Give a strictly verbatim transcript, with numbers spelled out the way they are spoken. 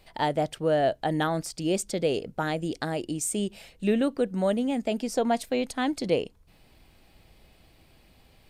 uh, that were announced yesterday by the I E C. Lulu, good morning and thank you so much for your time today.